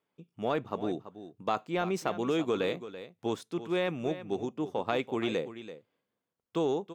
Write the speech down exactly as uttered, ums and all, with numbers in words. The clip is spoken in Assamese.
মই ভাবো বাকি আমি চাবলৈ গলে বস্তুটোৱে মোক বহুতো সহায় কৰিলে তো